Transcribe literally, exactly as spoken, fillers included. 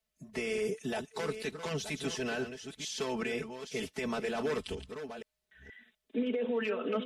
de la Corte Constitucional sobre el tema del aborto. Mire, Julio, nos